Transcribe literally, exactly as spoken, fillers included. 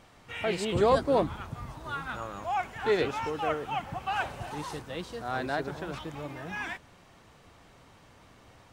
Is he joking? No, no. Did he? Scored there. Did he shoot? They shoot? Aye, nice. Good one, man.